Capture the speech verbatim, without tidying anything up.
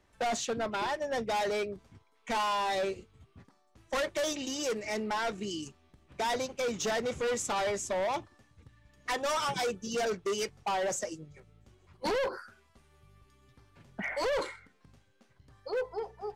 question naman na nanggaling kay for kay Lynn and Mavi, galing kay Jennifer Sarso. Ano ang ideal date para sa inyo? Ooh! Ooh! Ooh, ooh, ooh.